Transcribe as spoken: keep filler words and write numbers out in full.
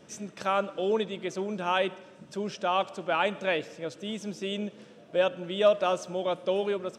kann, ohne die Gesundheit zu stark zu beeinträchtigen. Aus diesem Sinn werden wir das Moratorium, das